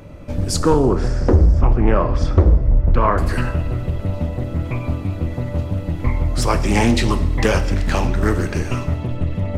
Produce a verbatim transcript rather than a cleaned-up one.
His goal is something else, darker. It's like the angel of death had come to Riverdale.